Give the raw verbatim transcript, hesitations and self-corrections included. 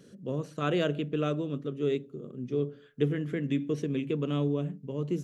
बहुत सारे आर्किपेलागो मतलब जो एक जो डिफरेंट डिफरेंट द्वीपों से मिलके बना हुआ है, बहुत ही